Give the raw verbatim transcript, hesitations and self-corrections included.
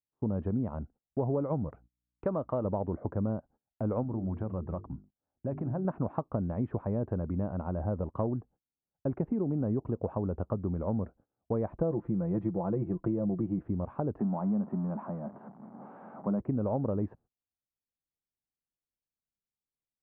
يخصنا جميعا، وهو العمر. كما قال بعض الحكماء: العمر مجرد رقم. لكن هل نحن حقا نعيش حياتنا بناء على هذا القول؟ الكثير منا يقلق حول تقدم العمر ويحتار فيما يجب عليه القيام به في مرحلة معينة من الحياة، ولكن العمر ليس